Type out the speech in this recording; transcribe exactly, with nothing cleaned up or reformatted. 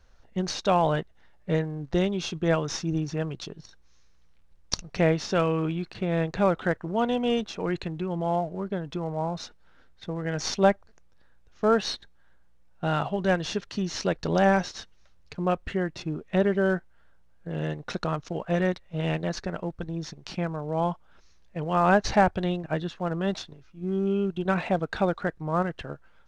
install it, and then you should be able to see these images. Okay, so you can color correct one image, or you can do them all. We're going to do them all. So we're going to select the first, uh, hold down the shift key, select the last, come up here to editor and click on full edit, and that's going to open these in Camera Raw. And while that's happening, I just want to mention, if you do not have a color correct monitor,